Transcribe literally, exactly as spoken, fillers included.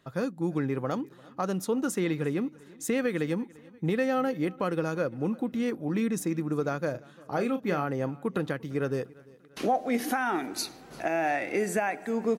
ஆக கூகுள் நிறுவனம் அதன் சொந்த செயலிகளையும் சேவைகளையும் நிலையான ஏற்பாடுகளாக முன்கூட்டியே உள்ளீடு செய்து விடுவதாக ஐரோப்பிய ஆணையம் குற்றம் சாட்டுகிறது. What we found uh, is that Google